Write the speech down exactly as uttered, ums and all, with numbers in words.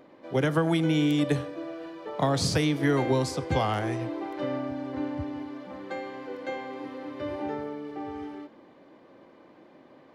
Whatever we need, our Savior will supply.